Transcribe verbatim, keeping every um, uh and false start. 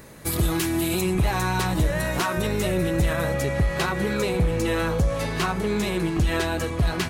Не глядя, обними меня, ты обними меня, обними меня до конца.